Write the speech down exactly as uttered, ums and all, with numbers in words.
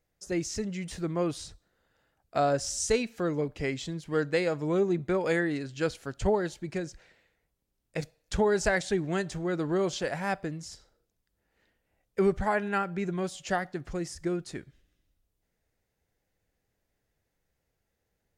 they send you to the most uh, safer locations where they have literally built areas just for tourists, because if tourists actually went to where the real shit happens, it would probably not be the most attractive place to go to.